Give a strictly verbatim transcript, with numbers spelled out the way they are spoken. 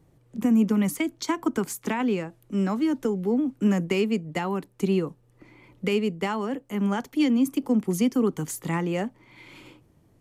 да ни донесе чак от Австралия новият албум на Дейвид Дауър Трио. Дейвид Дауър е млад пианист и композитор от Австралия